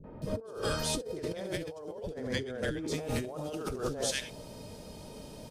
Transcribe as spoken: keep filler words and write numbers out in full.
Maybe one hundred percent